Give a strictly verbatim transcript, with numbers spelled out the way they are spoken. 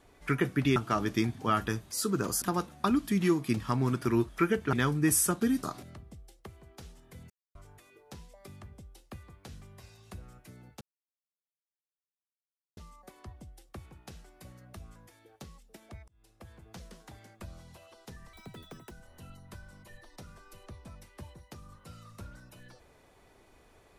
Cricket පිටියේ ලංකාවෙතින් ඔයාට සුබ දවසක්. තවත් අලුත් වීඩියෝකින් හමු වනතුරු ක්‍රිකට් නැවුම් දෙස සපිරිතා.